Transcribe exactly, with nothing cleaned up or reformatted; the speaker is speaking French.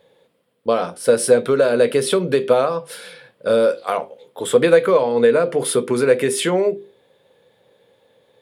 Voilà, ça c'est un peu la, la question de départ. Euh, alors, qu'on soit bien d'accord, on est là pour se poser la question